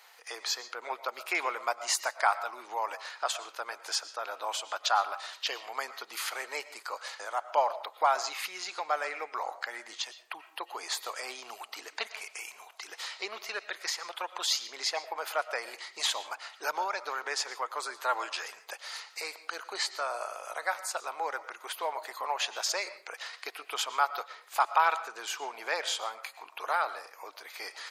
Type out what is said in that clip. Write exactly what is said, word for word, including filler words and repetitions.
è sempre molto amichevole ma distaccata, lui vuole assolutamente saltare addosso, baciarla, c'è un momento di frenetico rapporto quasi fisico, ma lei lo blocca, gli dice tutto questo è inutile. Perché è inutile? È inutile perché siamo troppo simili, siamo come fratelli, insomma l'amore dovrebbe essere qualcosa di travolgente, e per questa ragazza l'amore per quest'uomo che conosce da sempre, che tutto sommato fa parte del suo universo anche culturale oltre che